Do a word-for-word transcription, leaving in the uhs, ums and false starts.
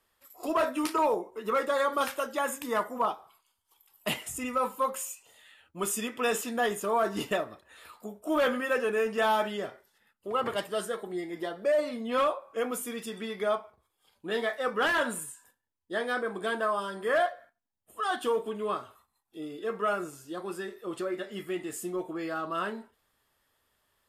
kuba judo jabaita ya Master Jazz ya kuba Silver Fox mu Sleepless Nights owajiyaba kukuba emibira gyo nenjabya kugambe kati baze kumyengeja beinyo M C T big up nenga Ebrans yangambe muganda wange fulacho okunywa eh Ebrans yakoze okibaita event single kubeya amanyi